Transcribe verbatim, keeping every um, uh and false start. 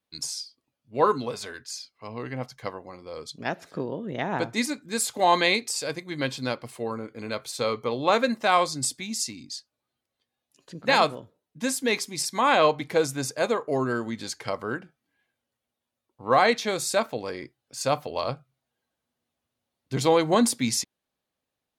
worm lizards. Well, we're gonna have to cover one of those. That's cool, yeah. But these are this squamates. I think we mentioned that before in, a, in an episode. But eleven thousand species. It's incredible. Now, this makes me smile because this other order we just covered, Rhyocephala, there's only one species.